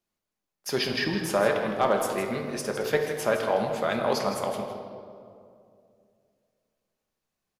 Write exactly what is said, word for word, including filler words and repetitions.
Zwischen Schulzeit und Arbeitsleben ist der perfekte Zeitraum für einen Auslandsaufenthalt.